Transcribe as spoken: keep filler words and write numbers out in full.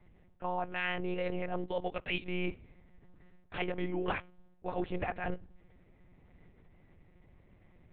ก่อนหน้านี้เองทำตัวปกติดีใครจะไม่รู้ล่ะว่าเขาชนะกัน